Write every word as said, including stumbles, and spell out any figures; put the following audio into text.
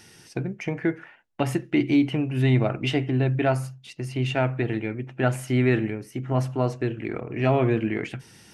istedim. Çünkü basit bir eğitim düzeyi var. Bir şekilde biraz işte C Sharp veriliyor, bir- biraz C veriliyor, C++ veriliyor, Java veriliyor. İşte